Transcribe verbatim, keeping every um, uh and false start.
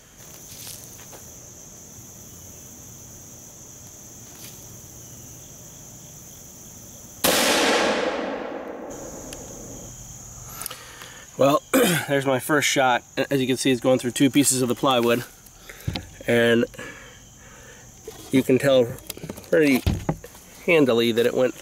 Well, there's my first shot. As you can see, it's going through two pieces of the plywood, and you can tell pretty handily that it went